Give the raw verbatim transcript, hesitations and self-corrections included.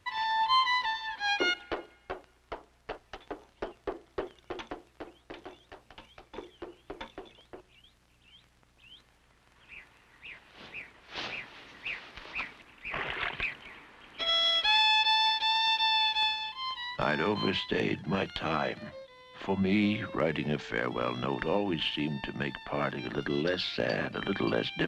I'd overstayed my time. For me, writing a farewell note always seemed to make parting a little less sad, a little less difficult.